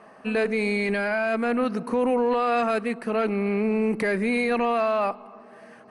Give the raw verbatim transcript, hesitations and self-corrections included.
الذين آمنوا اذكروا الله ذكرا كثيرا